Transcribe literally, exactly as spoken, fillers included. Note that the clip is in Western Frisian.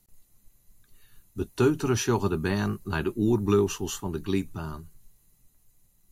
Beteutere sjogge de bern nei de oerbliuwsels fan de gliedbaan.